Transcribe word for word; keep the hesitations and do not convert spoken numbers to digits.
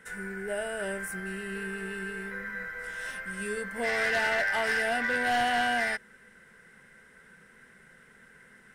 who loves me. You poured out all your blood